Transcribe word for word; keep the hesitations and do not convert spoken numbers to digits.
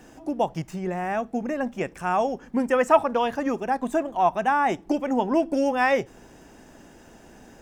กูบอกกี่ทีแล้วกูไม่ได้รังเกียจเขามึงจะไปเช่าคอนโดให้เขาอยู่ก็ได้กูช่วยมึงออกก็ได้กูเป็นห่วงลูกกูไง